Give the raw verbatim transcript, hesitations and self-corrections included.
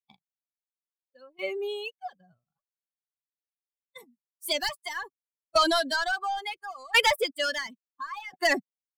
ドレミ以下だわ。セバスチャン、この泥棒猫を追い出してちょうだい。早く。